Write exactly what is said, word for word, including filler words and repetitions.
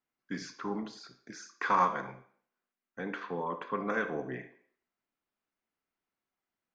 Bistums ist Karen, ein Vorort von Nairobi.